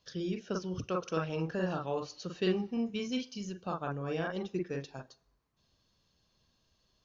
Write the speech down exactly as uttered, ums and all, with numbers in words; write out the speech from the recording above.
Trief versucht Doktor Henkel herauszufinden, wie sich diese Paranoia entwickelt hat.